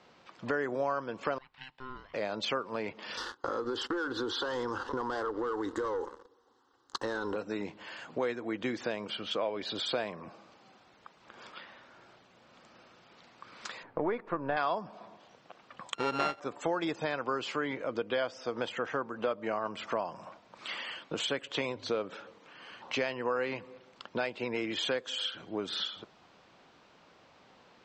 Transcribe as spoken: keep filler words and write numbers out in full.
very warm and friendly, and certainly uh, the Spirit is the same no matter where we go. And uh, the way that we do things is always the same. A week from now will mark the fortieth anniversary of the death of Mister Herbert W. Armstrong. The sixteenth of January, nineteen eighty-six was